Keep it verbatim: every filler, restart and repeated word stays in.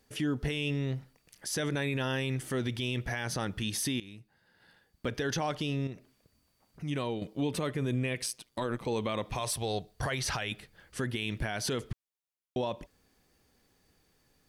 if you're paying seven ninety-nine for the Game Pass on P C, but they're talking, you know, we'll talk in the next article about a possible price hike for Game Pass. So if go up